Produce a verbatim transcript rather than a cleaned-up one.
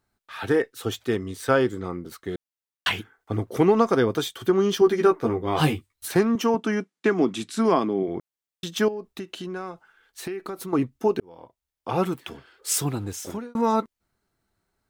晴れ、そしてミサイルなんですけど、はい、あのこの中で私とても印象的だったのが、はい、戦場といっても実はあの日常的な生活も一方ではあると。そうなんです。これは